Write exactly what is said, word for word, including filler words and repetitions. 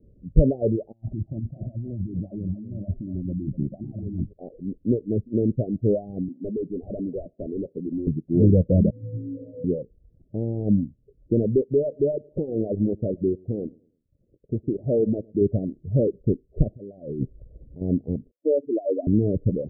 provide the artist some kind of leverage that we have never seen in the business. And I don't mention to um, my business Adam Grafton in the music world. Yes. Um, you know, they, they, they are trying as much as they can to see how much they can help to catalyze and, and fertilize and nurture the